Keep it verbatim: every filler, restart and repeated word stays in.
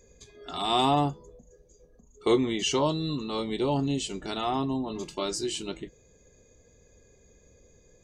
Ja, irgendwie schon und irgendwie doch nicht und keine Ahnung und was weiß ich. Und da kriegt